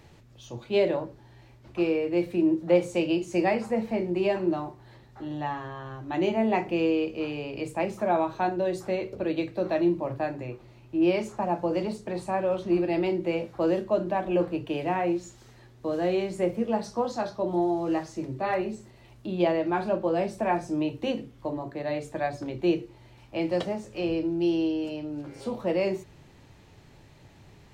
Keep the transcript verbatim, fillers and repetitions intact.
sugiero que de, de seguir, sigáis defendiendo la manera en la que eh, estáis trabajando este proyecto tan importante, y es para poder expresaros libremente, poder contar lo que queráis, podáis decir las cosas como las sintáis y además lo podáis transmitir como queráis transmitir. Entonces, eh, mi sugerencia